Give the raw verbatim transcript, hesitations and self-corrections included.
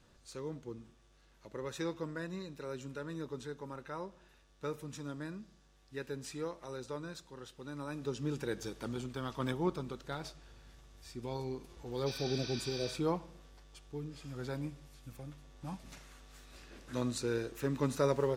Segon punt, aprovació del conveni entre l'Ajuntament i el Consell Comarcal pel funcionament i atenció a les dones corresponent a l'any dos mil tretze. També és un tema conegut, en tot cas, si vol o voleu fer alguna consideració. Espuny, senyor Caseni, senyor Font, no? Doncs eh, fem constar l'aprovació.